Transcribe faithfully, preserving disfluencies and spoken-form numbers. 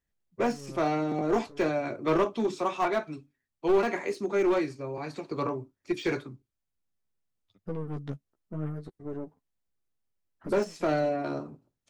بس فرحت جربته والصراحه عجبني. هو نجح، اسمه كايرو وايز، لو عايز تروح تجربه في في شيراتون. حلو جدا، انا عايز اجربه. بس ف